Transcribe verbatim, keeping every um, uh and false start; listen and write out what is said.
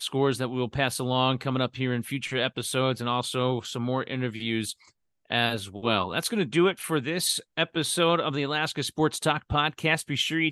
scores that we will pass along coming up here in future episodes, and also some more interviews as well. That's going to do it for this episode of the Alaska Sports Talk podcast. Be sure you